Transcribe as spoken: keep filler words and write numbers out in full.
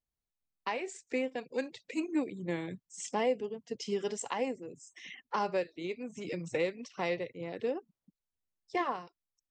Eisbären und Pinguine, zwei berühmte Tiere des Eises. Aber leben sie im selben Teil der Erde? Ja,